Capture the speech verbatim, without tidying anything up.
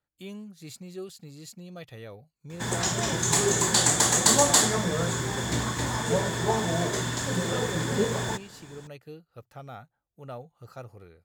इं जिस्निजौ स्निजिस्नि माइथायाव मिर्जा मुफज्जल सिग्रोमनायखो होबथाना उनाव होखारहरो।